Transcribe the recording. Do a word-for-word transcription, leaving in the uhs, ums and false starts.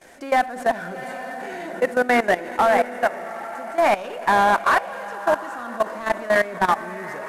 fifty episodes. It's amazing. All right, so today uh, I'm going to focus on vocabulary about music.